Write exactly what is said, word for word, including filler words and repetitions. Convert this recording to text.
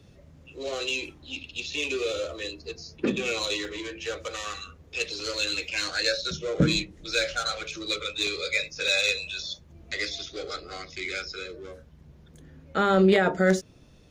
Warren, you, you, you seem to, uh, I mean, it's you've been doing it all year, but you've been jumping on pitches early in the count. I guess just what were you, was that kind of what you were looking to do again today? And just, I guess just what went wrong for you guys today as well? Um, yeah, personally,